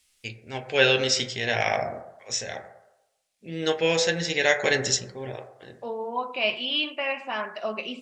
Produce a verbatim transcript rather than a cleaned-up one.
Sí, no puedo ni siquiera, o sea, no puedo hacer ni siquiera cuarenta y cinco grados. Ok, interesante. Ok, y